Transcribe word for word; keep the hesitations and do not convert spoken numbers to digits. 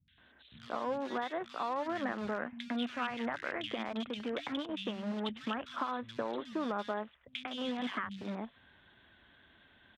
So let us all remember and try never again to do anything which might cause those who love us any unhappiness.